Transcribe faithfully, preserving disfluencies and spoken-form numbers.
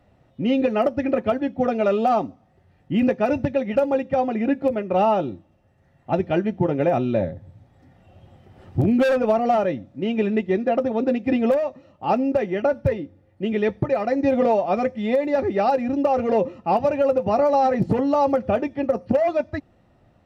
நீங்கள் நடத்துகின்ற கல்விக்கூடங்கள் எல்லாம் இந்த கருத்துக்கள் இடமளிக்காமல் இருக்கும் என்றால் அது கல்விக்கூடங்களே அல்ல. உங்களது வரலாறை நீங்கள் இன்னைக்கு எந்த இடத்துக்கு வந்து நிற்கிறீங்களோ அந்த இடத்தை நீங்கள் எப்படி அடைந்தீர்களோ அதற்கு ஏணியாக யார் இருந்தார்களோ அவர்களது வரலாறை சொல்லாமல் தடுக்கின்ற துரோகத்தை